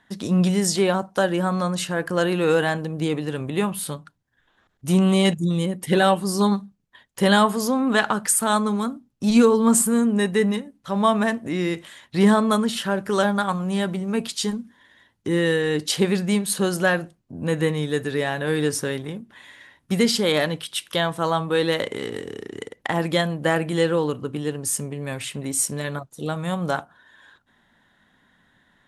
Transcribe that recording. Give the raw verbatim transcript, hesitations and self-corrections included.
İngilizceyi hatta Rihanna'nın şarkılarıyla öğrendim diyebilirim, biliyor musun? Dinleye dinleye telaffuzum telaffuzum ve aksanımın iyi olmasının nedeni tamamen e, Rihanna'nın şarkılarını anlayabilmek için e, çevirdiğim sözler nedeniyledir, yani öyle söyleyeyim. Bir de şey, yani küçükken falan böyle e, ergen dergileri olurdu, bilir misin bilmiyorum, şimdi isimlerini hatırlamıyorum da.